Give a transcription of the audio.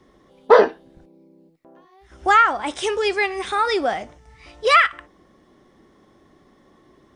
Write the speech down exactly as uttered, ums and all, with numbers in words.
Wow, I can't believe we're in Hollywood. Yeah!